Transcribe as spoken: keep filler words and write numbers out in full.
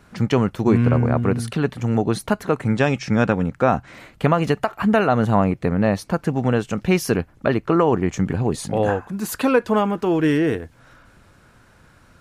중점을 두고 있더라고요. 음. 아무래도 스켈레톤 종목은 스타트가 굉장히 중요하다 보니까 개막이 이제 딱 한 달 남은 상황이기 때문에 스타트 부분에서 좀 페이스를 빨리 끌어올릴 준비를 하고 있습니다. 어, 근데 스켈레톤 하면 또 우리